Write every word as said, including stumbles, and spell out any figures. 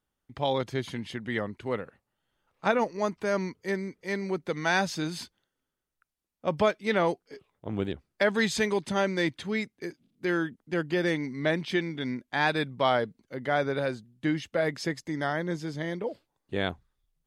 politicians should be on Twitter. I don't want them in, in with the masses. Uh, but, you know, I'm with you. Every single time they tweet, they're they're getting mentioned and added by a guy that has douchebag sixty-nine as his handle. Yeah.